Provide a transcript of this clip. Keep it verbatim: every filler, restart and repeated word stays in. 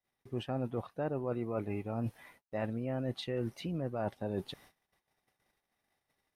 پوشان دختر والیبال ایران در میان چهل تیم برتر جهان